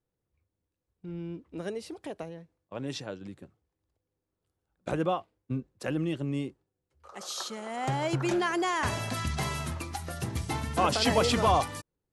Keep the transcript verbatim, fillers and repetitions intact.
نغني شي مقطع يعني غني شي حاجه اللي كان بحال دابا تعلمني غني الشاي بالنعناع اه شيبا شيبا